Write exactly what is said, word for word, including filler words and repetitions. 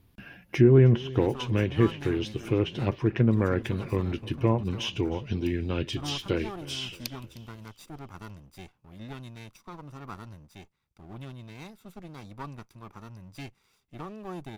Julian Scott made history as the first African-American owned department store in the United States. 이런 거에 대해서